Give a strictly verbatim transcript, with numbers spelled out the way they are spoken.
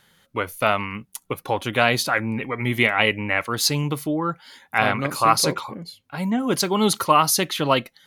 with um with Poltergeist, a movie I had never seen before. Um, a classic. I know, it's like one of those classics. You're like,